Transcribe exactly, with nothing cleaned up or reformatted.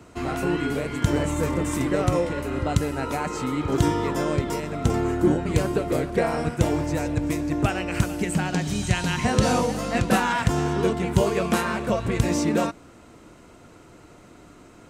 우리 웨딩 드레스 턱시도 포켓으로 받아나가시 모든 게 너에게는 뭐 꿈이었던 걸까 떠오지 않는 빈집바람과 함께 사라지잖아 Hello and bye Looking for your mind 커피는 싫어